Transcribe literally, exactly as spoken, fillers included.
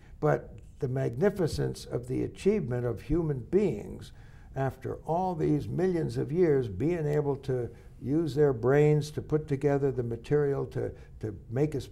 But the magnificence of the achievement of human beings after all these millions of years being able to use their brains to put together the material to, to make us